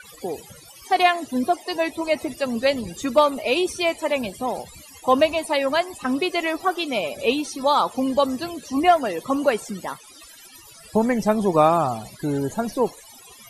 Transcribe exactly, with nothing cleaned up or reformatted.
차량 분석 등을 통해 특정된 주범 A씨의 차량에서 범행에 사용한 장비들을 확인해 A씨와 공범 등 두 명을 검거했습니다. 범행 장소가 그 산속